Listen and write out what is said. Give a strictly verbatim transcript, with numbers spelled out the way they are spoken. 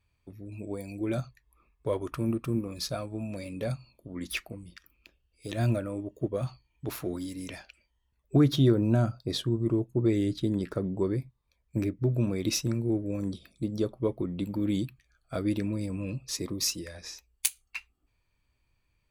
obwengula bwa butundutundu nsanvu mu mwenda ku buli kikumi era nga n'obukuba bufuuyirira. Wiiki yonna esuubirwa okuba ey'ekyennyikaggobe ng'ebbugumu erisinga obungi lijja kuba ku diguli abiri mu emu Celsius.